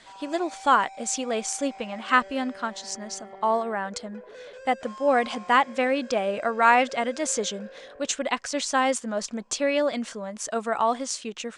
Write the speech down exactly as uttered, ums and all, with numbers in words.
He little thought, as he lay sleeping in happy unconsciousness of all around him, that the board had that very day arrived at a decision which would exercise the most material influence over all his future